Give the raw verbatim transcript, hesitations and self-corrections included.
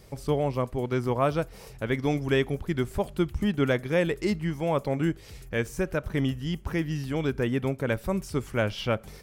Orange hein, pour des orages, avec donc, vous l'avez compris, de fortes pluies, de la grêle et du vent attendus euh, cet après-midi. Prévision détaillée donc à la fin de ce flash.